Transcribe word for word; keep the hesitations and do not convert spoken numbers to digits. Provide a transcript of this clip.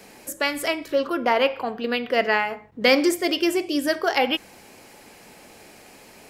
Suspense and thrill को direct complement कर रहा है। देन जिस तरीके से टीजर को एडिट